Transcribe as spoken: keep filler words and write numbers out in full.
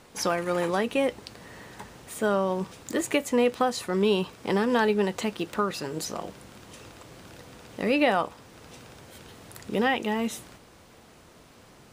so I really like it. So this gets an A plus for me, and I'm not even a techie person, so there you go. Good night, guys.